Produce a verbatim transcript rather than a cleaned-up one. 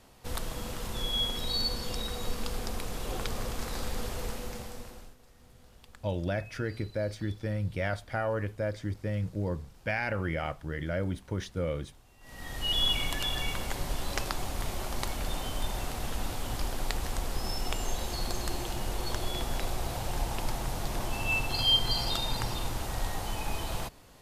Electric, if that's your thing, gas powered, if that's your thing, or battery operated. I always push those.